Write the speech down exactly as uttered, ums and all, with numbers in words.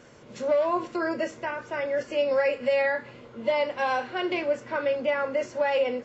drove through the stop sign you're seeing right there. Then a Hyundai was coming down this way and